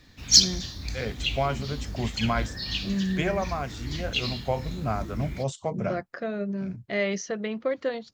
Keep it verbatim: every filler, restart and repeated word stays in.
É, com a ajuda de custo, mas Uhum. pela magia eu não cobro nada, não posso cobrar. Bacana. Hum. É, isso é bem importante.